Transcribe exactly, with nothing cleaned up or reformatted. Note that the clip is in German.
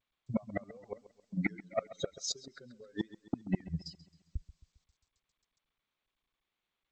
Mangalore gilt als das Silicon Valley Indiens.